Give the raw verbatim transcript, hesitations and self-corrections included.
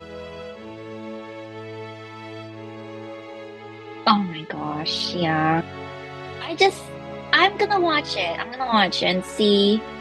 Oh my gosh, yeah. I just I'm gonna watch it. I'm gonna watch it and see